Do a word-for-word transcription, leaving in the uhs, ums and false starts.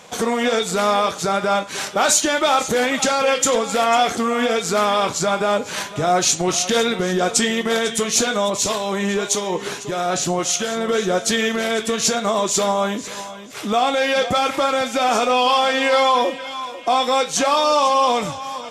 روی زخم زدن، بس که بر پیکر تو زخم روی زخم زدن. گشت مشکل به یتیم تو شناسایی تو، گشت مشکل به یتیم تو شناسایی. لاله پرپر زهرایی و آقا جان